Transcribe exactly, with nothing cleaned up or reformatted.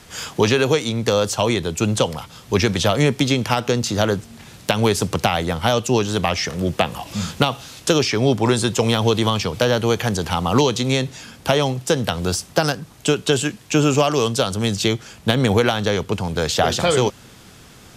我觉得会赢得朝野的尊重啦。我觉得比较，因为毕竟他跟其他的单位是不大一样，他要做的就是把选务办好。嗯、那这个选务不论是中央或地方选务，大家都会看着他嘛。如果今天他用政党的，当然就这是就是说，他如果用政党层面接，难免会让人家有不同的遐想。所以我